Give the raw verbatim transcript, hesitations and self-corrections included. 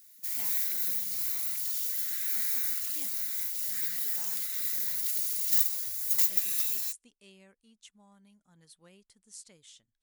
past Laburnum Lodge, I think of him saying goodbye to her at the gate as he takes the air each morning on his way to the station.